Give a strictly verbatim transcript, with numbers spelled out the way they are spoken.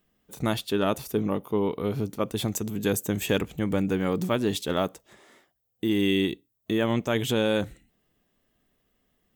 piętnaście lat w tym roku, w dwa tysiące dwudziestym w sierpniu będę miał dwadzieścia lat i, i ja mam tak, że